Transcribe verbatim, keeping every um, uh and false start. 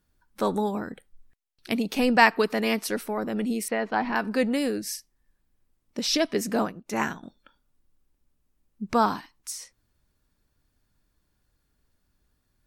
the Lord. And he came back with an answer for them, and he says, I have good news. The ship is going down. But